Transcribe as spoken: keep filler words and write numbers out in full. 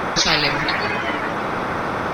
silent